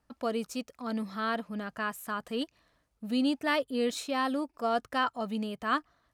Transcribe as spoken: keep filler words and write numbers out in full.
परिचित अनुहार हुनका साथै विनीतलाई ईर्ष्यालु कदका अभिनेता